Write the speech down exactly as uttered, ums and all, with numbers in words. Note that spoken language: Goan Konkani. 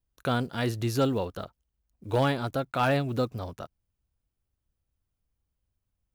उदकांत आयज डिझल व्हांवता. गोंय आतां काळें उदक न्हांवता.